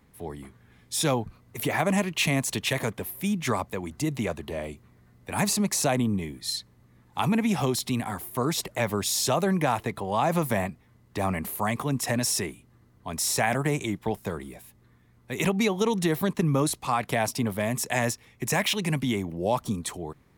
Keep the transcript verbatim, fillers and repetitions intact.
for you. So if you haven't had a chance to check out the feed drop that we did the other day, then I have some exciting news. I'm going to be hosting our first ever Southern Gothic live event down in Franklin, Tennessee on Saturday, April thirtieth. It'll be a little different than most podcasting events, as it's actually going to be a walking tour